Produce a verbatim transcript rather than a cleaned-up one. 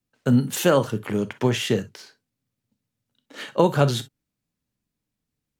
een felgekleurd pochet. Ook hadden ze